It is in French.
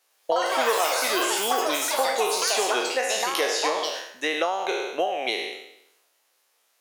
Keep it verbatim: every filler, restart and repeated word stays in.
On trouvera ci-dessous une proposition de classification des langues Hmong-Mien.